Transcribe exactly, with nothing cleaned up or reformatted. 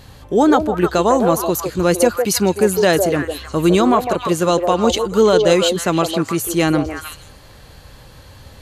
Он опубликовал в «Московских новостях» письмо к издателям. В нем автор призывал помочь голодающим самарским крестьянам.